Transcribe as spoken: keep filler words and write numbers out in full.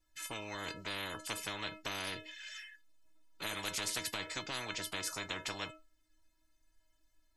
for their fulfillment by and logistics by Coupang, which is basically their delivery